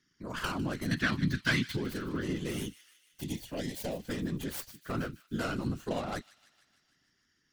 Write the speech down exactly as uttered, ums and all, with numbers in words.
well, how am I going to delve into data? Or is it really, did you throw yourself in and just kind of learn on the fly?